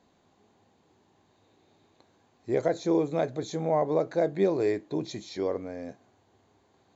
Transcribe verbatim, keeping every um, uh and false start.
я хочу узнать почему облака белые тучи черные